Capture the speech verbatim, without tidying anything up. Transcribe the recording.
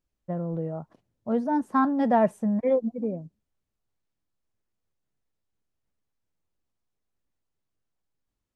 oluyor. O yüzden sen ne dersin? Nereye, nereye?